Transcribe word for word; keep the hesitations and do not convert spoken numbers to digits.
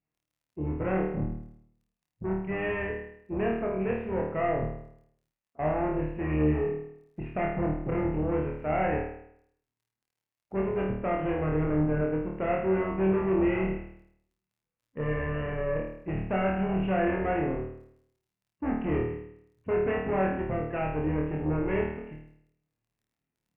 em branco, porque nessa, nesse local onde se está comprando hoje essa área, quando o deputado Jair Mariano ainda era deputado, eu denominei é, Estádio Jair Mariano. Por quê? Foi feito uma arquibancada ali naquele momento,